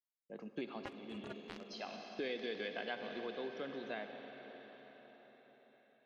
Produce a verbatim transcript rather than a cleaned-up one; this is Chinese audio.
那种对抗性的运动比较强。对对对，大家可能就会都专注在